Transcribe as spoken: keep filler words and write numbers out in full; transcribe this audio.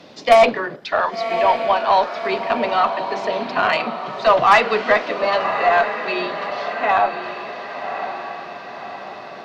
staggered terms. We don't want all three coming off at the same time. So I would recommend that we have